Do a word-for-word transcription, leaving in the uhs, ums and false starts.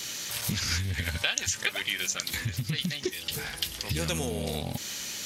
誰ですか、ブリードさんって。絶対いないんだよな。いやでも